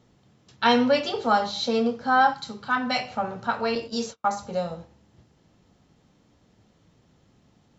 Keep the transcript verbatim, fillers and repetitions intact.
I'm waiting for Shanika to come back from Parkway East Hospital